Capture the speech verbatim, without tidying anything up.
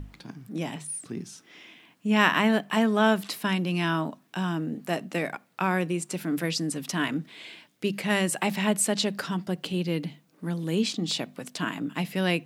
time. Yes. Please. Yeah, I I loved finding out um, that there are these different versions of time, because I've had such a complicated relationship with time. I feel like